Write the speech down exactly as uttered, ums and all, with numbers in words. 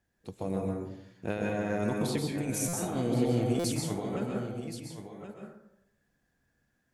Tô falando. É, eu não consigo pensar num, num risco agora. Num risco agora.